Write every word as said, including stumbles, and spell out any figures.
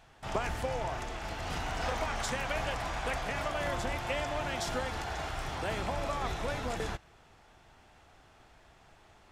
By four. The Bucks have ended the Cavaliers' eight-game winning streak. They hold off Cleveland.